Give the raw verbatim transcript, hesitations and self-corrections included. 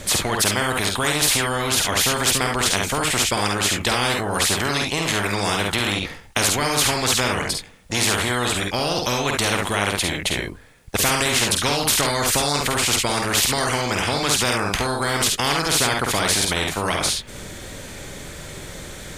supports America's greatest heroes, our service members and first responders who die or are severely injured in the line of duty, as well as homeless veterans. These are heroes we all owe a debt of gratitude to. The Foundation's Gold Star, Fallen First Responders, Smart Home, and Homeless Veteran programs honor the sacrifices made for us.